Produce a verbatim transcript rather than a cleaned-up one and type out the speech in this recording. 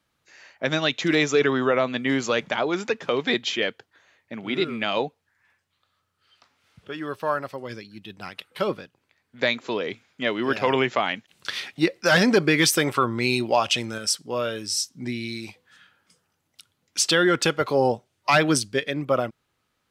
And then like two days later, we read on the news, like that was the COVID ship and we Ooh. didn't know. But you were far enough away that you did not get COVID. Thankfully. Yeah, we were yeah. totally fine. Yeah, I think the biggest thing for me watching this was the stereotypical, I was bitten, but I'm